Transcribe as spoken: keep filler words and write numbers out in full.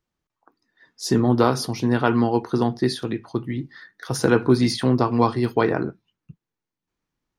Ces mandats sont généralement représentés sur les produits grâce à la position d'armoiries royales.